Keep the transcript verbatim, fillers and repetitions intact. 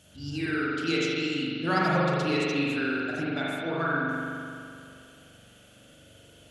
year, T H G, they're on the hook to T S G for, I think, about four hundred